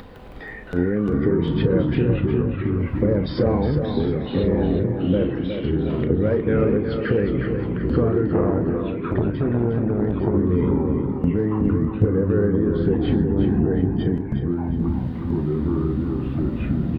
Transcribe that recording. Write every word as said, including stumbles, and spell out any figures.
We're in the first chapter. We have songs and letters. But right now, let's pray. Father God, continue anointing me. Bring whatever it is that you want to bring to me.